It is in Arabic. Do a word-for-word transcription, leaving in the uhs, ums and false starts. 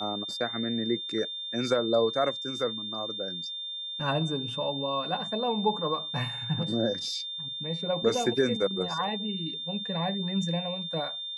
نصيحة مني ليك، انزل لو تعرف تنزل من النهاردة انزل. هنزل ان شاء الله، لا خليها من بكره بقى. ماشي. ماشي لو بس كده تنزل ممكن بس. عادي، ممكن عادي ننزل انا وانت